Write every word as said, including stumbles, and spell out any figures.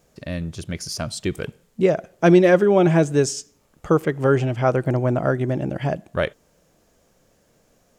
and just makes it sound stupid. Yeah. I mean, everyone has this perfect version of how they're going to win the argument in their head. Right.